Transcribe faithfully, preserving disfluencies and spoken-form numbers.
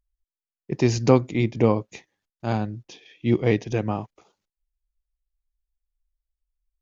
It is dog-eat-dog, and you ate them up.